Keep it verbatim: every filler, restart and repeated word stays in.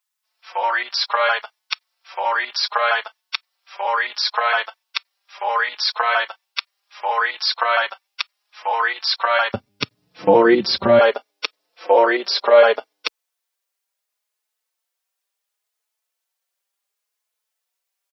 For each scribe. For each scribe. For each scribe. For each scribe. For each scribe. For each scribe. For each scribe. For each scribe.